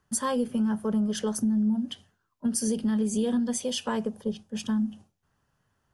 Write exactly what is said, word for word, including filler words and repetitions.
Zeigefinger vor den geschlossenen Mund, um zu signalisieren, dass hier Schweigepflicht bestand.